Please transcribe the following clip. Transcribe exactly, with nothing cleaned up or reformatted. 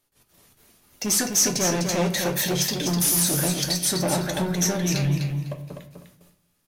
Die Subsidiarität verpflichtet uns zu Recht zur Beachtung dieser Regeln.